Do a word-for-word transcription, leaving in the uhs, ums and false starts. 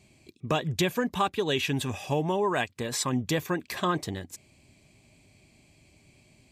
but different populations of Homo erectus on different continents